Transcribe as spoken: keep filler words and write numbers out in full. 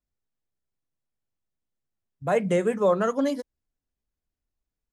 भाई David Warner को नहीं